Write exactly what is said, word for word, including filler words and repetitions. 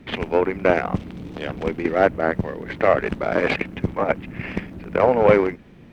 We'll vote him down. And we'll be right back where we started by asking too much. So the only way we